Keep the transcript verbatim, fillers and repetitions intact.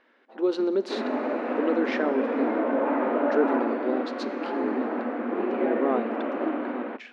It was in the midst of another shower of air, driven in the blasts of the keen wind, that we arrived at the little cottage.